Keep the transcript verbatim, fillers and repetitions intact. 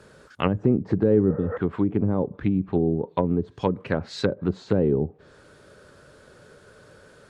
And I think today, Rebecca, if we can help people on this podcast set the sail,